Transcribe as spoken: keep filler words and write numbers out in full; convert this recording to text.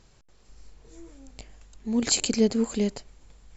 мультики для двух лет